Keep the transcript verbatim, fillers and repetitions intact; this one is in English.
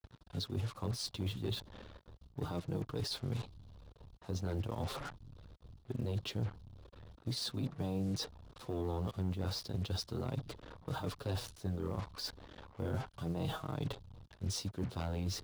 as we have constituted it, will have no place for me, has none to offer, but nature, whose sweet rains fall on unjust and just alike, will have clefts in the rocks, where I may hide, and secret valleys